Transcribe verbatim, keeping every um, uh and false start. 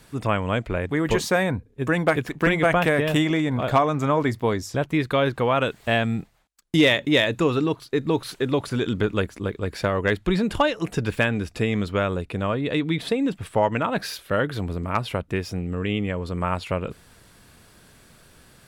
the time when I played. We were just saying, it, bring back, bring, bring back, back uh, yeah. Keeley and I, Collins and all these boys. Let these guys go at it. Um, yeah, yeah, it does. It looks, it looks, it looks a little bit like like like sour grapes, but he's entitled to defend his team as well. Like, you know, I, I, we've seen this before. I mean, Alex Ferguson was a master at this, and Mourinho was a master at it.